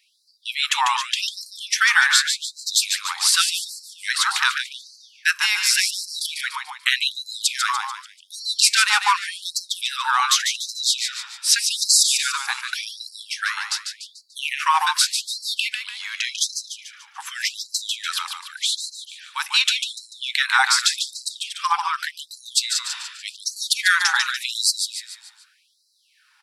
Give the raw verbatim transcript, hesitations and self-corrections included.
eToro traders use my site, you guys are having that they exist at any time. Study up on either on street, either the penny, trade, profits, even you do, proportions to those others. With eToro, you get access to popular communities with zero trading fees.